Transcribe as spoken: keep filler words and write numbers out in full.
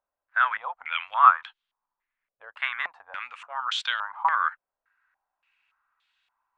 Now he opened them wide. There came into them the former staring horror.